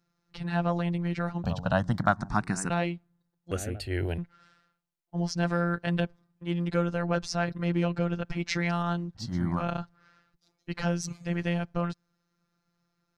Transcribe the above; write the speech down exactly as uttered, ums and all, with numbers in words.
can have a landing page or a homepage, but I think about the podcast that I listen to and almost never end up needing to go to their website. Maybe I'll go to the Patreon to, uh, because maybe they have bonus